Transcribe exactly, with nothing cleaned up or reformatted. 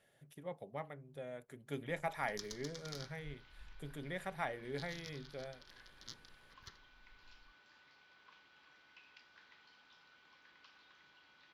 คิดว่าผมว่ามันจะกึ่งกึ่งเรียกค่าไถ่หรือเออให้กึ่งกึ่งเรียกค่าไถ่หรือให้จะ